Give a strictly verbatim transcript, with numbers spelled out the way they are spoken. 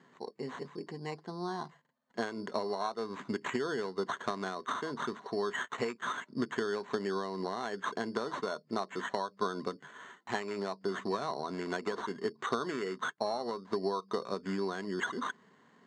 is if we can make them laugh. And a lot of material that's come out since, of course, takes material from your own lives and does that, not just Heartburn, but Hanging Up as well. I mean, I guess it, it permeates all of the work of you and your sister.